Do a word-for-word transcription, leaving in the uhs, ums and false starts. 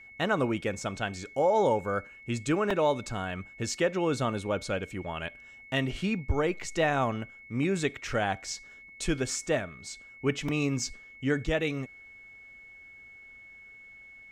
and on the weekend sometimes. He's all over. He's doing it all the time. His schedule is on his website if you want it. And he breaks down music tracks to the stems, which means you're getting